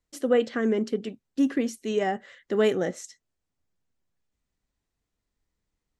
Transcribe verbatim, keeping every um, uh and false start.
the wait time and to de- decrease the uh, the wait list.